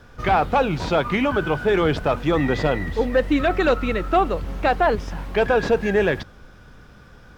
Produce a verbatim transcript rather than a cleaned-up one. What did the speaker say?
Catalsa, kilómetro cero, estación de Sants. Un vecino que lo tiene todo. Catalsa. Catalsa tiene la